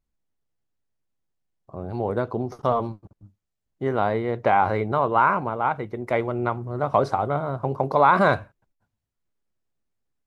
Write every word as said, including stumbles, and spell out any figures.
Ờ, cái mùi đó cũng thơm. Với lại trà thì nó là lá, mà lá thì trên cây quanh năm, nó khỏi sợ nó không không có lá ha.